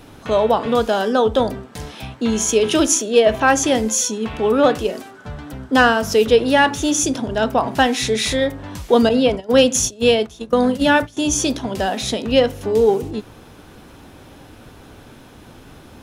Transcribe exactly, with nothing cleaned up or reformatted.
和网络的漏洞，以协助企业发现其薄弱点。那随着 E R P 系统的广泛实施，我们也能为企业提供 E R P 系统的审阅服务。